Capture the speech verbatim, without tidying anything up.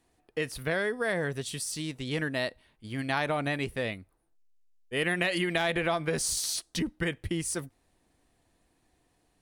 It's very rare that you see the internet unite on anything. The internet united on this stupid piece of